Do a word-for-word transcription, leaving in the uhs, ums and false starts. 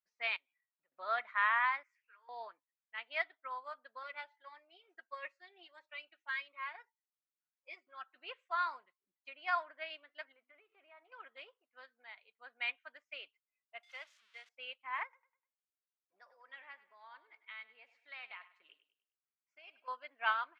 percent. The bird has flown. Now here the proverb, the bird has flown, means the person he was trying to find has is not to be found. चिड़िया उड़ गई, मतलब literally चिड़िया नहीं उड़ गई. It was it was meant for the Seth. That says the Seth has, the owner has gone and he has fled actually. Seth Govind Ram